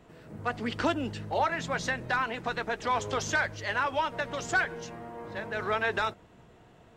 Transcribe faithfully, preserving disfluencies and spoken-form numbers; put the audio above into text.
But we couldn't. Orders were sent down here for the patrols to search, and I want them to search. Send the runner down.